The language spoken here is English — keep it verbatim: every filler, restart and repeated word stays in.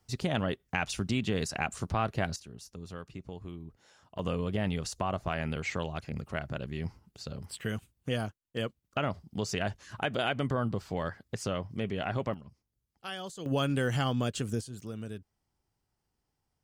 You can, right? Apps for D Js, apps for podcasters. Those are people who, although, again, you have Spotify and they're Sherlocking the crap out of you. So it's true. Yeah. Yep. I don't know. We'll see. I, I, I've been burned before, so maybe I hope I'm wrong. I also wonder how much of this is limited.